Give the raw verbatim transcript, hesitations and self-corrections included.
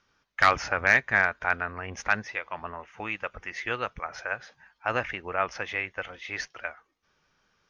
Cal saber que, tant en la instància com en el full de petició de places, ha de figurar el segell de registre.